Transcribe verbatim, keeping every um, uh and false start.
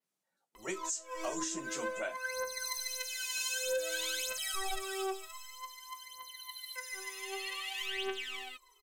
Rick's Ocean Jumper.